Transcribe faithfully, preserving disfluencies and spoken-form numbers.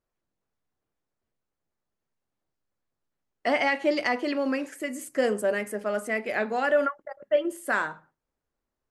É, é aquele, é aquele momento que você descansa, né? Que você fala assim, "Aque- agora eu não quero pensar."